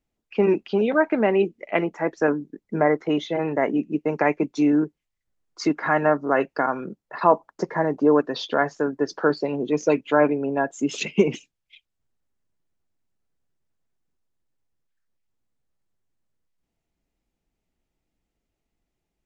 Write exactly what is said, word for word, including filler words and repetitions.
can can you recommend any, any types of meditation that you, you think I could do to kind of like um, help to kind of deal with the stress of this person who's just like driving me nuts these days?